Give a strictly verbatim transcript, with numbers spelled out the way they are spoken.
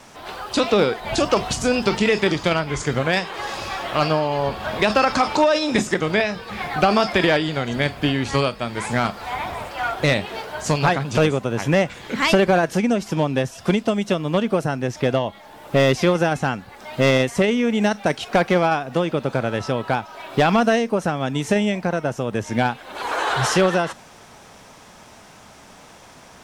ちょっとちょっとプツンと切れてる人なんですけどね、あのー、やたら格好はいいんですけどね、黙ってりゃいいのにねっていう人だったんですが、ええそんな感じです、はい、ということですね、はい、それから次の質問です。国富町ののりこさんですけど、えー、塩沢さん、えー、声優になったきっかけはどういうことからでしょうか。山田栄子さんはにせんえんからだそうですが、塩沢さん